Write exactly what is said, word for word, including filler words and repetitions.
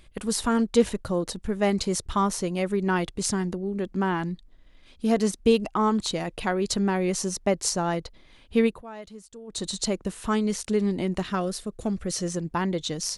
It was found difficult to prevent his passing every night beside the wounded man. He had his big armchair carried to Marius's bedside. He required his daughter to take the finest linen in the house for compresses and bandages.